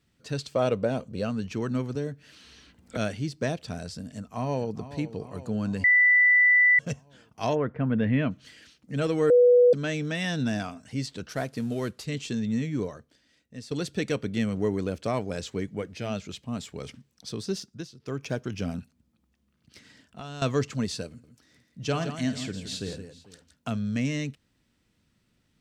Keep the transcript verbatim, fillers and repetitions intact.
testified about beyond the Jordan over there, uh, he's baptizing, and all the people are going to him. All are coming to him. In other words, the main man now. He's attracting more attention than you are. And so let's pick up again with where we left off last week, what John's response was. So this, this is the third chapter of John, uh, verse twenty-seven. John, John answered and said, a man